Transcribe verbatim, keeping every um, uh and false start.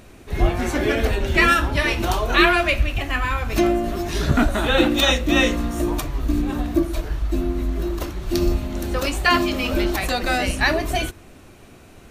Come, Joy. Arabic, we can have Arabic also. Good, good, good. So we start in English, I so would say. I would say